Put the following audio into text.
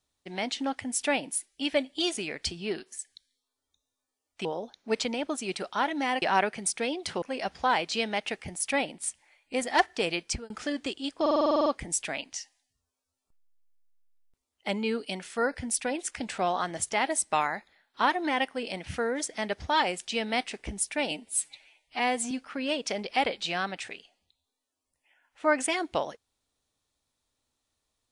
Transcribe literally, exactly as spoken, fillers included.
dimensional constraints even easier to use. The tool, which enables you to automatically auto-constrain tool apply geometric constraints, is updated to include the equal constraint. A new Infer Constraints control on the status bar automatically infers and applies geometric constraints as you create and edit geometry. For example,